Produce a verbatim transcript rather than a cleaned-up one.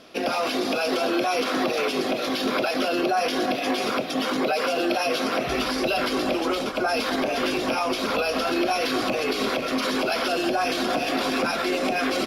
Like a light, like a light, like a light, slip through the flight, out like a light, like a light, I been having